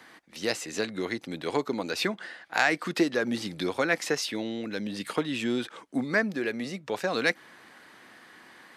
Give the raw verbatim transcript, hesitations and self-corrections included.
via ses algorithmes de recommandation, à écouter de la musique de relaxation, de la musique religieuse ou même de la musique pour faire de la